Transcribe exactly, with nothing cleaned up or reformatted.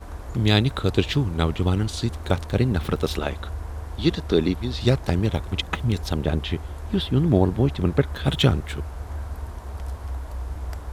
میانہِ خٲطرٕ چھُ نوجوانن سۭتۍ کتھ کرٕنۍ نفرتس لایق یہِ نہٕ تعلیم ہٕنز یا تمہِ رقمٕچ اہمیت سمجان چھِ یُس یہُند مول موج تِمن پٮ۪ٹھ خرچان چھُ۔